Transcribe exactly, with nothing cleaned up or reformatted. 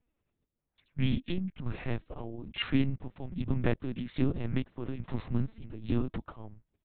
We aim to have our train perform even better this year and make further improvements in the year to come.